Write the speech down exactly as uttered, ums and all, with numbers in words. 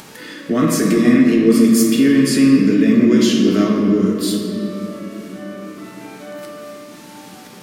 Once again, he was experiencing the language without words.